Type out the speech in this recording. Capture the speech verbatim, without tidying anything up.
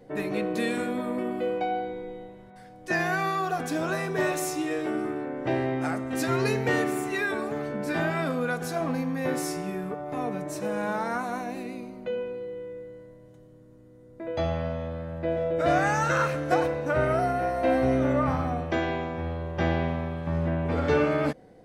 Thing you do, dude, I totally miss you. I totally miss you, dude. I totally miss you all the time. Ah, ah, ah.